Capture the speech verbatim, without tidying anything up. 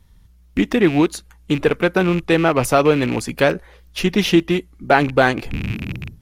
Peter y Woods interpretan un tema basado en el musical "Chitty Chitty Bang Bang".